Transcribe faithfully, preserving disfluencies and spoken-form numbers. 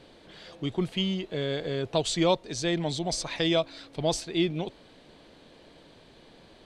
ويكون في توصيات ازاي المنظومه الصحيه في مصر ايه